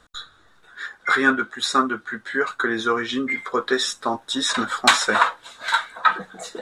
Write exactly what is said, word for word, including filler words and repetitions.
Rien de plus saint, de plus pur que les origines du protestantisme français.